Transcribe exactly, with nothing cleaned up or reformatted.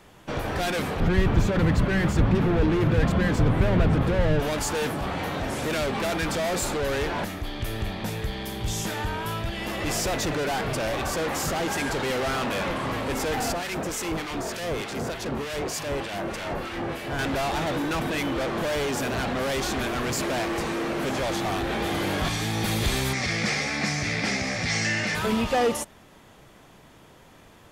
kind of create the sort of experience that people will leave their experience of the film at the door once they've, you know, gotten into our story. He's such a good actor. It's so exciting to be around him. It's so exciting to see him on stage. He's such a great stage actor. And uh, I have nothing but praise and admiration and respect for Josh Hartnett. When you go to